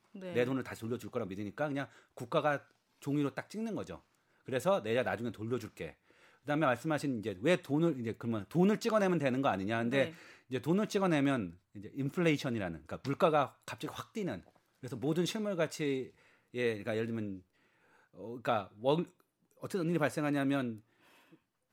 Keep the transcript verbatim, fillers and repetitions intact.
네. 내 돈을 다시 돌려줄 거라 믿으니까 그냥 국가가 종이로 딱 찍는 거죠. 그래서 내가 나중에 돌려줄게. 그다음에 말씀하신 이제 왜 돈을 이제 그러면 돈을 찍어내면 되는 거 아니냐. 근데 네. 이제 돈을 찍어내면 이제 인플레이션이라는 그러니까 물가가 갑자기 확 뛰는 그래서 모든 실물 가치에 그러니까 예를 들면 어 그러니까 월, 어떤 일이 발생하냐면